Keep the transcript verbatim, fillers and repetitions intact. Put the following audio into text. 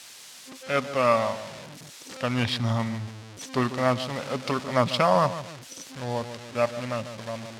Это, конечно, только, нач... это только начало. Вот, я понимаю, что вам